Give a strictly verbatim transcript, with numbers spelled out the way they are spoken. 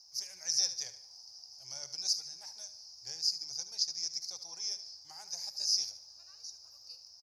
في انعزال تام. اما بالنسبه لنا احنا لا يا سيدي ما ثماش، هذه ديكتاتوريه ما عندها حتى صيغه.